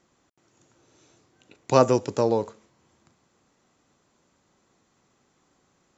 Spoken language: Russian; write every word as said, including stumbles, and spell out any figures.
падал потолок